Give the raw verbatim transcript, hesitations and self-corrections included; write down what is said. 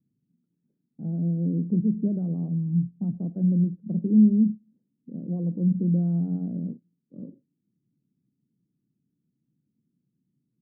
uh, khususnya dalam masa pandemik seperti ini, ya, walaupun sudah uh,